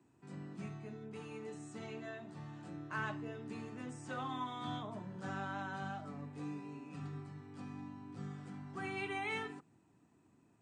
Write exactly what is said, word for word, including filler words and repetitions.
You can be the singer, I can be the song. I'll be